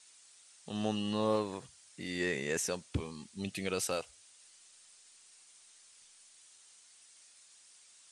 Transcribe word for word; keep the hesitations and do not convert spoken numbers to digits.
um mundo novo e é, é sempre muito engraçado.